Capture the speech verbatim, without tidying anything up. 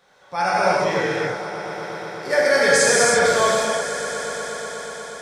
para aplaudir e agradecer a pessoa